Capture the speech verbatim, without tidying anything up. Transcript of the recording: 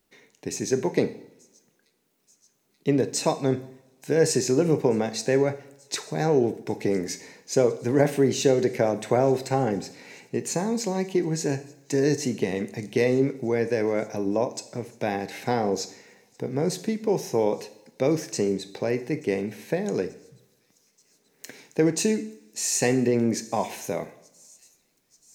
This is a booking. In the Tottenham versus Liverpool match, there were twelve bookings. So the referee showed a card twelve times. It sounds like it was a dirty game, a game where there were a lot of bad fouls. But most people thought both teams played the game fairly. There were two sendings off though.